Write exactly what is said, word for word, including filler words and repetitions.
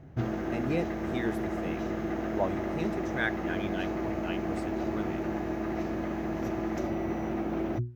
And yet, here's the thing. While you can't attract ninety-nine point nine percent of women,